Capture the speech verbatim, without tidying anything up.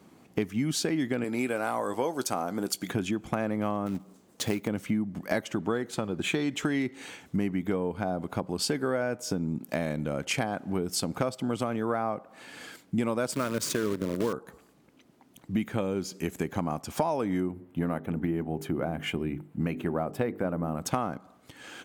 If you say you're going to need an hour of overtime and it's because you're planning on taking a few extra breaks under the shade tree, maybe go have a couple of cigarettes and, and uh, chat with some customers on your route, you know, that's not necessarily going to work. Because if they come out to follow you, you're not going to be able to actually make your route take that amount of time.